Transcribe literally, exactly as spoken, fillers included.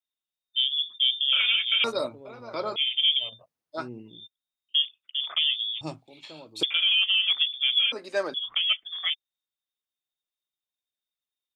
Karadağ. Karadağ. Hmm. Konuşamadım. Gidemedim.